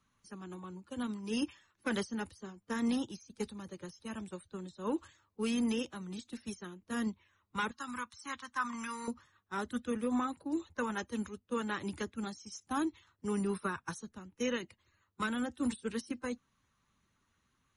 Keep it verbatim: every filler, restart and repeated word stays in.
Zamanao manokana amin'ny fandraisana mpizahatany isika eto Madagasikara amin'izao fotoana izao hoy ny ministra fizahantany. Maro tamin'ny rapisehatra tamin'io tontolo io manko tao anatin'ny roa taona nikatona sisy tany no niova asa tanteraka. Manana tondrozora sy